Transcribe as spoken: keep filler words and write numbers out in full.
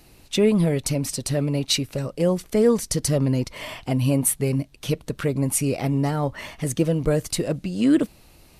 During her attempts to terminate, she fell ill, failed to terminate, and hence then kept the pregnancy, and now has given birth to a beautiful